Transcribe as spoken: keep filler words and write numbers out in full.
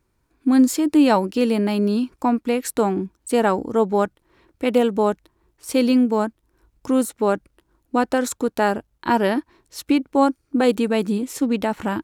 मोनसे दैयाव गेलेनायनि कमप्लेक्स दं जेराव रबट, pedal boat, ceiling ब'ट, cruise ब'ट, water scooter आरो स्पिड ब'ट बायदि बायदि सुबिदाफ्रा